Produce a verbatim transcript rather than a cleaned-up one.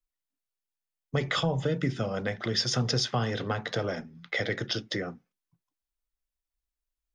Mae cofeb iddo yn Eglwys y Santes Fair Magdalen, Cerrig y Drydion.